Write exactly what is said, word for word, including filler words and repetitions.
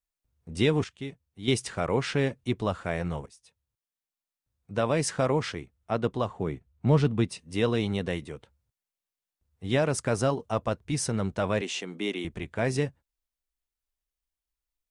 Девушки, есть хорошая и плохая новость. Давай с хорошей, а до плохой, может быть, дело и не дойдет. Я рассказал о подписанном товарищем Берией приказе